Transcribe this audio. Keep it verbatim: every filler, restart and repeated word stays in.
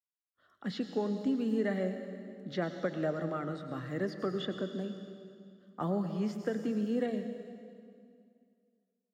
अशी कोणती विहीर आहे ज्यात पडल्यावर माणूस बाहेरच पडू शकत नाही? अहो हीच तर ती विहीर आहे.